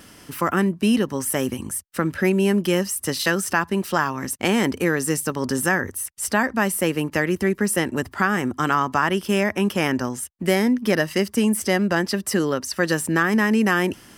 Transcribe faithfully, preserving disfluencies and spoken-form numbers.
For unbeatable savings, from premium gifts to show-stopping flowers and irresistible desserts, start by saving thirty-three percent with Prime on all body care and candles. Then get a fifteen-stem bunch of tulips for just nine ninety-nine.